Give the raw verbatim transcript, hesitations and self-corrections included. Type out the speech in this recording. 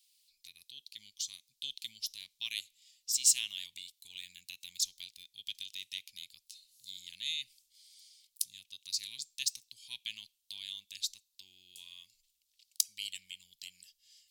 tätä tutkimusta ja pari sisäänajoviikkoa oli ennen tätä, missä opeteltiin tekniikat jne. Ja tota, siellä on sitten testattu hapenottoa ja on testattu uh, viiden minuutin